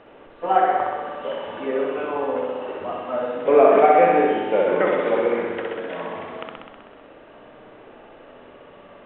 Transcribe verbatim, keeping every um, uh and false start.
Placa. Io non con la placa è necessario.